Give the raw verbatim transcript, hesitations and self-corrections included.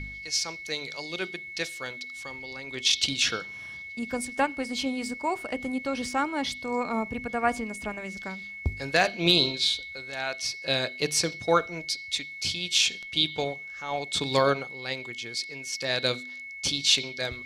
is something a little bit different from a language teacher. И консультант по изучению языков — это не то же самое, что преподаватель иностранного языка. And that means that uh, it's important to teach people how to learn languages instead of teaching them